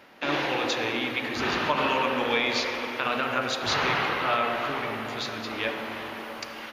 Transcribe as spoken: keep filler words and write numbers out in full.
Quality, because there's quite a lot of noise and I don't have a specific uh, recording facility yet.